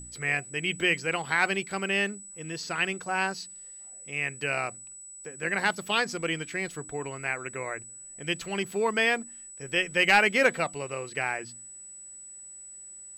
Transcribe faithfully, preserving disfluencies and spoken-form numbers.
Man, they need bigs. They don't have any coming in in this signing class, and uh, they're going to have to find somebody in the transfer portal in that regard. And then twenty-four, man, they they got to get a couple of those guys.